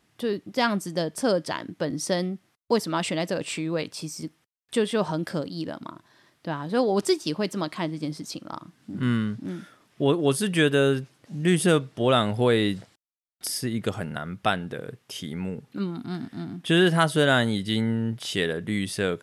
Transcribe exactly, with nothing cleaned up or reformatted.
就这样子的策展本身为什么要选在这个区位，其实就就很可疑了嘛，对啊，所以我自己会这么看这件事情啦。嗯嗯，我我是觉得绿色博览会是一个很难办的题目。嗯嗯嗯，就是他虽然已经写了绿色，